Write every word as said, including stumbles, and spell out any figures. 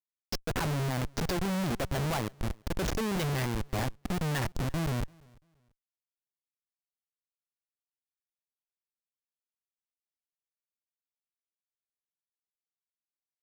จะทำยังไงจะวิ่งหนีแบบนั้นไหวจะสู้ยังไงนะมันหนักนี่